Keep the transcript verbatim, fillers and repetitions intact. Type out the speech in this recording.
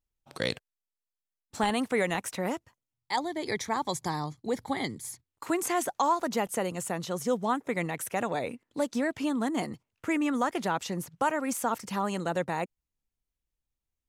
upgrade. Planning for your next trip? Elevate your travel style with Quince. Quince has all the jet-setting essentials you'll want for your next getaway, like European linen, premium luggage options, buttery soft Italian leather bags.